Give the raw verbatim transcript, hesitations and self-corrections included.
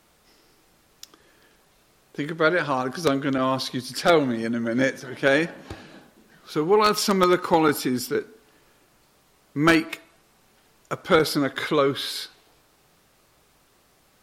Think about it hard, because I'm going to ask you to tell me in a minute, okay? So what are some of the qualities that make a person a close